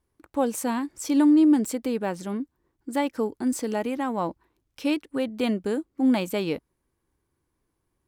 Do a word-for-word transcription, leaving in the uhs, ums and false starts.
फल्सआ शिलंनि मोनसे दैबाज्रुम, जायखौ ओनसोलारि रावआव क्षैद वेइटडेनबो बुंनाय जायो।